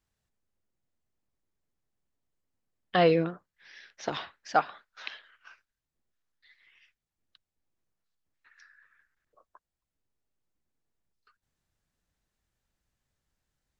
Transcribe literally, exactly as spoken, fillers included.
ايوه، صح صح.